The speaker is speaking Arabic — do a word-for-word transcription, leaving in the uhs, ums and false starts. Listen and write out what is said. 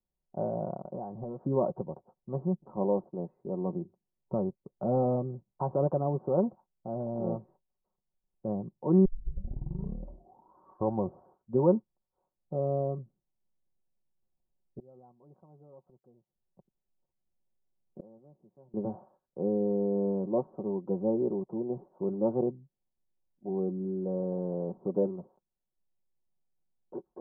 آه يعني هيبقى في وقت برضه. ماشي. خلاص ماشي، يلا بينا. طيب، آم هسألك انا اول سؤال. آه ماشي. تمام، قول لي خمس دول. آم يلا يا عم قول لي خمس دول افريقية. آه ماشي، سهل ده. آه مصر والجزائر وتونس والمغرب والسودان مثلا.